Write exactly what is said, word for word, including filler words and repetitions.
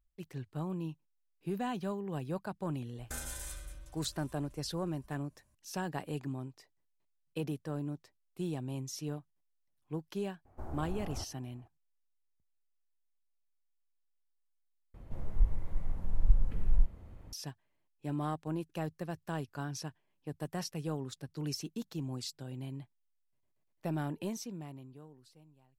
Little Pony, hyvää joulua joka ponille. Kustantanut ja suomentanut Saga Egmont. Editoinut Tiia Mensio. Lukija Maija Rissanen. Ja maaponit käyttävät taikaansa, jotta tästä joulusta tulisi ikimuistoinen. Tämä on ensimmäinen joulu sen jälkeen.